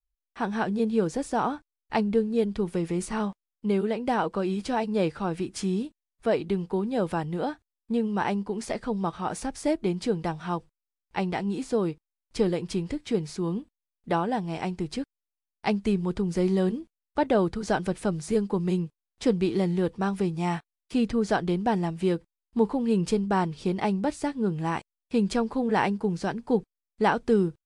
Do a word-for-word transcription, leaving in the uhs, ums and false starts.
Hạng Hạo Nhiên hiểu rất rõ, anh đương nhiên thuộc về vế sau. Nếu lãnh đạo có ý cho anh nhảy khỏi vị trí, vậy đừng cố nhờ vả nữa, nhưng mà anh cũng sẽ không mặc họ sắp xếp đến trường đẳng học. Anh đã nghĩ rồi, chờ lệnh chính thức truyền xuống, đó là ngày anh từ chức. Anh tìm một thùng giấy lớn, bắt đầu thu dọn vật phẩm riêng của mình, chuẩn bị lần lượt mang về nhà. Khi thu dọn đến bàn làm việc, một khung hình trên bàn khiến anh bất giác ngừng lại. Hình trong khung là anh cùng Doãn Cục, Lão Từ,